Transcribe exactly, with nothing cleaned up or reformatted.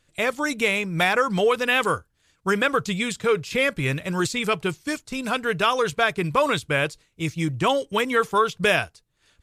Every game matters more than ever. Remember to use code CHAMPION and receive up to fifteen hundred dollars back in bonus bets if you don't win your first bet.